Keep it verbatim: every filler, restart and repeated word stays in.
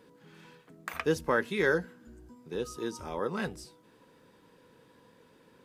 This part here, this is our lens.